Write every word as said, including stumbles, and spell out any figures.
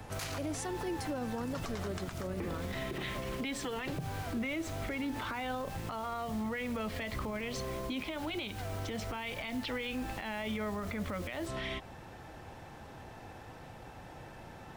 It is something to have won the privilege of throwing on. This one, this pretty pile of rainbow fat quarters, you can win it just by entering uh, your work in progress.